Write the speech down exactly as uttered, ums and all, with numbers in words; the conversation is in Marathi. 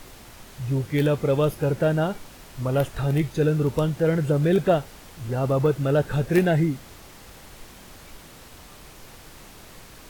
युकेला प्रवास करताना मला स्थानिक चलन रूपांतरण जमेल का याबाबत मला खात्री नाही.